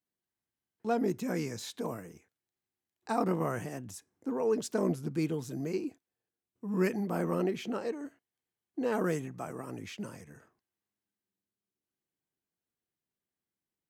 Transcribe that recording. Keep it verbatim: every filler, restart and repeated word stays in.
Let me tell you a story. Out of Our Heads, The Rolling Stones, The Beatles, and Me. Written by Ronnie Schneider. Narrated by Ronnie Schneider.